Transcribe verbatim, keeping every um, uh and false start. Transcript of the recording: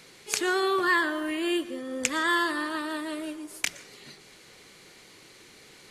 So I realize